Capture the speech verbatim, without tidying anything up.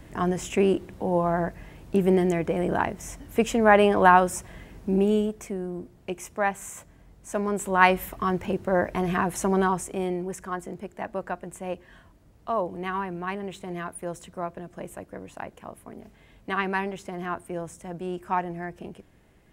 on the street or even in their daily lives. Fiction writing allows me to express someone's life on paper and have someone else in Wisconsin pick that book up and say, oh, now I might understand how it feels to grow up in a place like Riverside, California. Now I might understand how it feels to be caught in hurricane.